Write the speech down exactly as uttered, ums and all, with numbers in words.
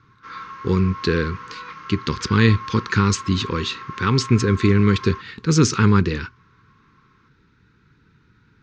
Und äh, gibt noch zwei Podcasts, die ich euch wärmstens empfehlen möchte. Das ist einmal der